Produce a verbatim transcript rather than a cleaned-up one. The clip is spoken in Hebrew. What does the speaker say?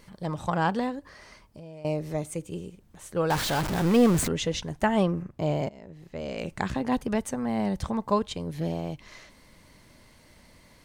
למכון אדלר, ועשיתי מסלול להכשרת מאמנים, מסלול של שנתיים, וככה הגעתי בעצם לתחום הקואוצ'ינג, ו...